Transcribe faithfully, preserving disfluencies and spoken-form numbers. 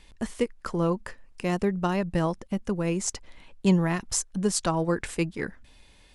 A thick cloak, gathered by a belt at the waist, enwraps the stalwart figure.